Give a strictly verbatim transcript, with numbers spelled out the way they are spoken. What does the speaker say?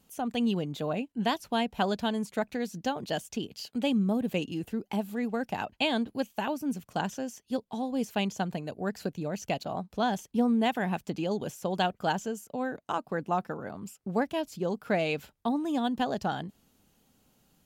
something you enjoy? That's why Peloton instructors don't just teach. They motivate you through every workout. And with thousands of classes, you'll always find something that works with your schedule. Plus, you'll never have to deal with sold-out classes or awkward locker rooms. Workouts you'll crave, only on Peloton.